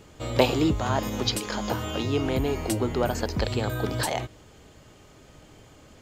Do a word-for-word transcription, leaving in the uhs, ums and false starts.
पहली बार कुछ लिखा था और ये मैंने गूगल द्वारा सर्च करके आपको दिखाया है।